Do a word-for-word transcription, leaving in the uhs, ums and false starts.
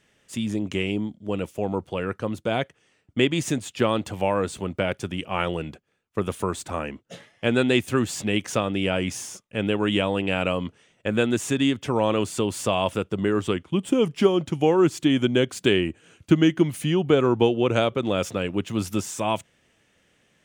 season game when a former player comes back, maybe since John Tavares went back to the island for the first time. And then they threw snakes on the ice, and they were yelling at him. And then the city of Toronto is so soft that the mayor's like, let's have John Tavares stay the next day to make him feel better about what happened last night, which was the soft